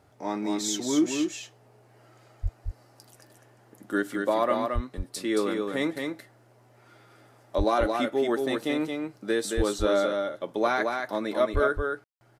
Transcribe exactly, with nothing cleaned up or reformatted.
on the, on the swoosh. swoosh. Griffey, Griffey bottom, bottom in teal, and, teal and pink. pink. A lot, a of, lot people of people were thinking, thinking this was, was a, a black, black on the on upper. The upper.